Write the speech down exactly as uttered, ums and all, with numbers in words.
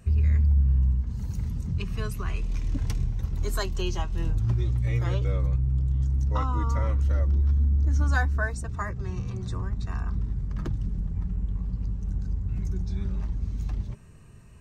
Here, it feels like it's like deja vu. Ain't right? it though? Like oh, we time traveled. This was our first apartment in Georgia. The gym.